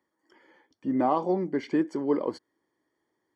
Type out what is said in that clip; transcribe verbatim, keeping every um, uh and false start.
Die Nahrung besteht sowohl aus